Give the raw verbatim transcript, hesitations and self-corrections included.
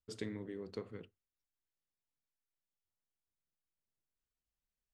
interesting movie हो तो फिर